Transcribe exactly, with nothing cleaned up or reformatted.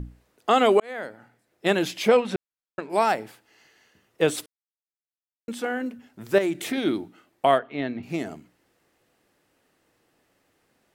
unaware and has chosen a different life, as far as I'm concerned, they too are in him.